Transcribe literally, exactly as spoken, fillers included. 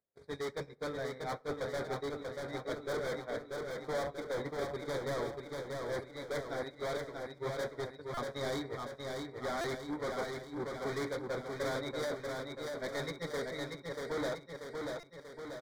से लेकर निकल रहे हैं, आपको पता चले कि तस्वीर अंदर बैठा है तो आपकी पहली प्रक्रिया क्या हो व्यक्तिगत नारी द्वारा नारी द्वारा सामने आई सामने आई यहाँ एक युवक एक युवक को लेकर अंदर आने के अंदर आने के मैकेनिक ने मैकेनिक ने बोला बोला